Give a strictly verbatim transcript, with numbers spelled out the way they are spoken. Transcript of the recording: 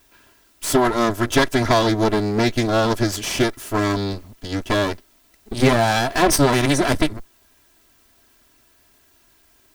sort of rejecting Hollywood and making all of his shit from the U K. Yeah, absolutely. And he's, I think,